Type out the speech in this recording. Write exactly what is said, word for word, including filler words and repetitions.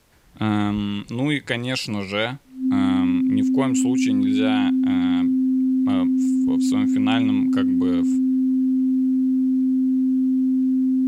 Эм, ну и, конечно же, эм, ни в коем случае нельзя э, в, в своем финальном, как бы,